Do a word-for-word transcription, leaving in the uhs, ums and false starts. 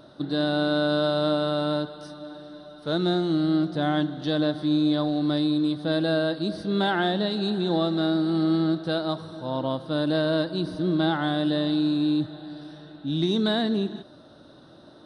فمن تعجل في يومين فلا إثم عليه ومن تأخر فلا إثم عليه لمن